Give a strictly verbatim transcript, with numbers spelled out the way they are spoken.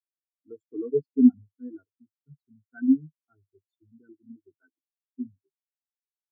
Los colores que maneja el artista son cálidos a excepción de algunos detalles.